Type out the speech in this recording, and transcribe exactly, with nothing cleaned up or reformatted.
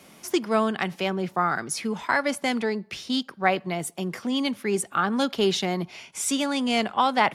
mostly grown on family farms who harvest them during peak ripeness and clean and freeze on location, sealing in all that